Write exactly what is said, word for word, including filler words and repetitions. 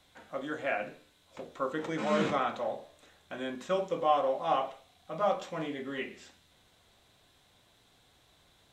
of your head, perfectly horizontal, and then tilt the bottle up about twenty degrees.